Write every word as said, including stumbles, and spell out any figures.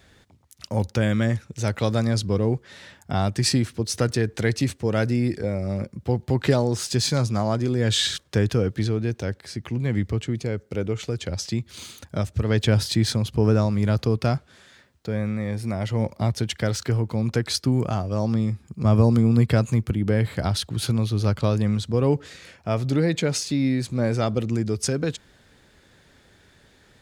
o téme zakladania zborov a ty si v podstate tretí v poradí. Po, pokiaľ ste si nás naladili až v tejto epizóde, tak si kľudne vypočujte aj predošlé časti. V prvej časti som spovedal Míra Tóta, to je z nášho ACčkárskeho kontextu a veľmi, má veľmi unikátny príbeh a skúsenosť so zakladaním zborov. A v druhej časti sme zabrdli do cé bé.